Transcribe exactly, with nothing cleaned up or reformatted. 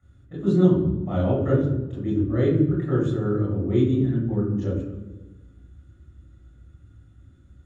It was known by all present to be the brave precursor of a weighty and important judgment.